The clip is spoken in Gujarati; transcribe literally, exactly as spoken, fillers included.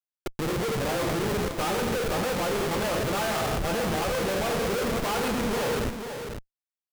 કારણ કે તમે મારી સામે અથડાયા અને મારો વેપાર પાડી દીધો.